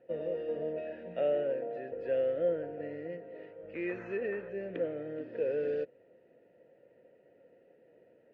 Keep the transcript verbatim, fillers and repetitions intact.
आज जाने की जिद ना कर।